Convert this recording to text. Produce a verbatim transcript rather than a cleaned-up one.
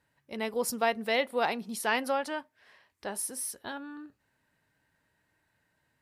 in der großen, weiten Welt, wo er eigentlich nicht sein sollte. Das ist, ähm...